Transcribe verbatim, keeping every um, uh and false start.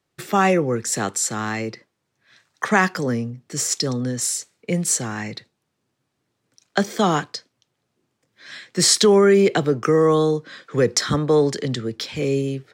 Fireworks outside, crackling the stillness inside. A thought. The story of a girl who had tumbled into a cave,